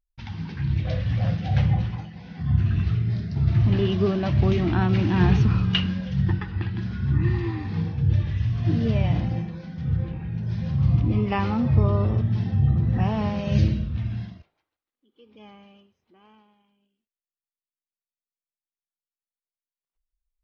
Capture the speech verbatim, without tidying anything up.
Naligo na po yung aming aso. Yeah. Yun lamang po. Bye. Thank you guys. Bye.